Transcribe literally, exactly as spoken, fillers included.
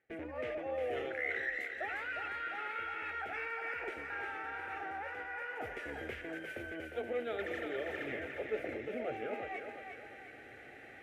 자, 그럼 앉으시고요. 어떻습니까? 무슨 맛이에요?